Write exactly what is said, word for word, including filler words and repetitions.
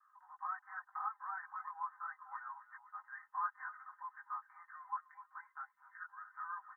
Podcast. I'm Brian Weber alongside Cornell Stewart. On today's podcast, we're going to focus on Andrew Luck being placed on injured reserve with